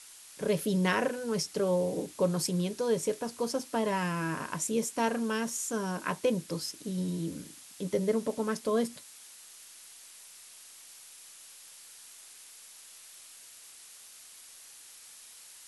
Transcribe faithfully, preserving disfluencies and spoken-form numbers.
refinar nuestro conocimiento de ciertas cosas para así estar más ah, atentos y entender un poco más todo esto.